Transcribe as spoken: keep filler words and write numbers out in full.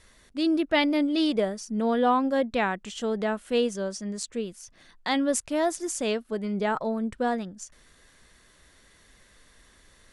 The independent leaders no longer dared to show their faces in the streets and were scarcely safe within their own dwellings.